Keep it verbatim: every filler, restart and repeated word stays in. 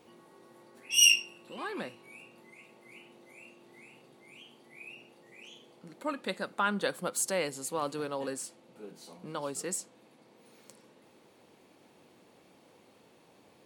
Blimey. He'll probably pick up Banjo from upstairs as well, doing all his noises.